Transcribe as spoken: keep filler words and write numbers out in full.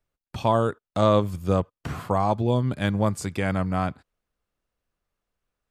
part of the problem. And once again, I'm not